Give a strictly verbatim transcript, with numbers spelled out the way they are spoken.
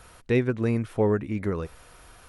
David leaned forward eagerly.